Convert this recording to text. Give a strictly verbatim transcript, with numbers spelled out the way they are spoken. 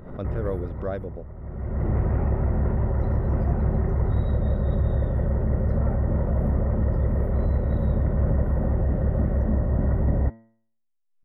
Montero was bribable.